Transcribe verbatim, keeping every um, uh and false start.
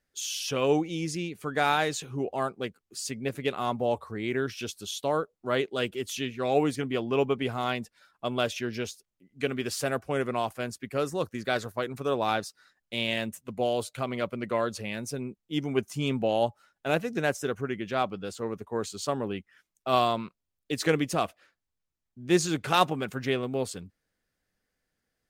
so easy for guys who aren't like significant on-ball creators just to start, right? Like it's just, you're always going to be a little bit behind unless you're just going to be the center point of an offense, because look, these guys are fighting for their lives and the ball's coming up in the guard's hands. And even with team ball, and I think the Nets did a pretty good job of this over the course of the summer league, um, it's going to be tough. This is a compliment for Jalen Wilson.